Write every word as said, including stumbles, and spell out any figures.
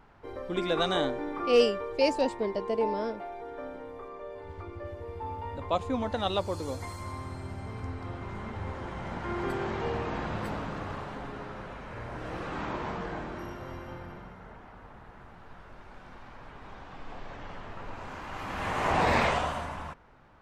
குளிக்கல தானே? ஏய் face wash பண்ணிட்ட தெரியுமா? இந்த பர்ஃப்யூம் மட்டும் நல்லா போட்டுக்கோ.